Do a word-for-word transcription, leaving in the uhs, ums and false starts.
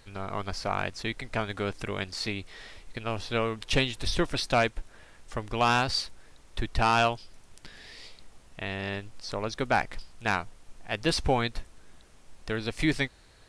on, uh, on the side, so you can kind of go through and see. You can also change the surface type from glass to tile. And so let's go back. Now at this point there's a few things